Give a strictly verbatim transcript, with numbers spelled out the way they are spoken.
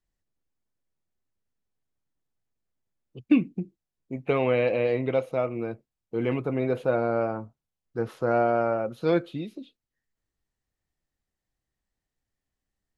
Então, é, é engraçado, né? Eu lembro também dessa, dessa, dessas notícias.